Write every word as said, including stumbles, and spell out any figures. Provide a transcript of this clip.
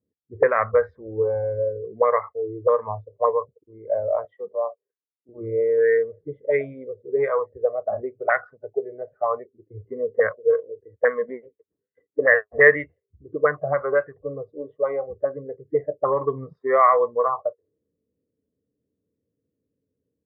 بتلعب بس و- ومرح وهزار مع صحابك وأنشطة، ومفيش أي مسؤولية أو التزامات عليك، بالعكس أنت كل الناس حواليك بتهتم وت- وتهتم بيك. في الإعدادي بتبقى أنت بدأت تكون مسؤول شوية ملتزم، لكن في حتة برضه من الصياعة والمراهقة.